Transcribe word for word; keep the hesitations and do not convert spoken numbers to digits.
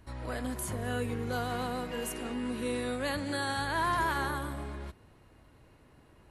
When I tell you love has come here and now.